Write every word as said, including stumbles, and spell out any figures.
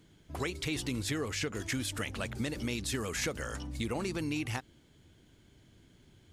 Great tasting zero sugar juice drink like Minute Maid Zero Sugar. You don't even need half